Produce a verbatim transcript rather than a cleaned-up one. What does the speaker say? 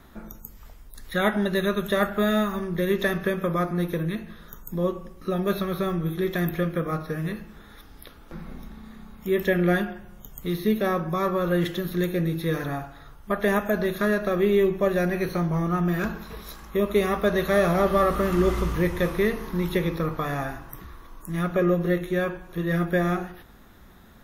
Chart में देखें तो चार्ट पर हम डेली टाइम फ्रेम पर बात नहीं करेंगे, बहुत लंबे समय से हम वीकली टाइम फ्रेम पर बात करेंगे। ये ट्रेंड लाइन इसी का बार बार रेजिस्टेंस लेके नीचे आ रहा है, बट यहाँ पे देखा जाए तो अभी ये ऊपर जाने की संभावना में है, क्योंकि यहाँ पे देखा है हर बार अपने लो को ब्रेक करके नीचे की तरफ आया है। यहाँ पे लो ब्रेक किया, फिर यहाँ पे आया,